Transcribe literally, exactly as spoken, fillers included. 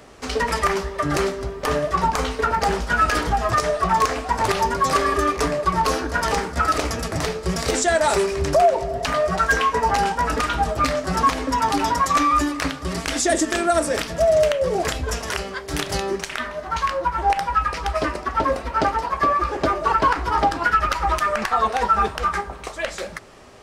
Jeszcze raz. Jeszcze cztery razy.